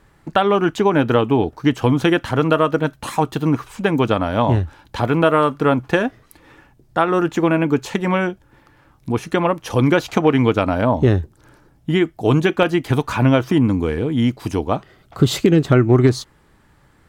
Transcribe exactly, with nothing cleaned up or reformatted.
달러를 찍어내더라도 그게 전 세계 다른 나라들한테 다 어쨌든 흡수된 거잖아요. 예. 다른 나라들한테 달러를 찍어내는 그 책임을 뭐 쉽게 말하면 전가시켜버린 거잖아요. 예. 이게 언제까지 계속 가능할 수 있는 거예요? 이 구조가? 그 시기는 잘 모르겠습니다.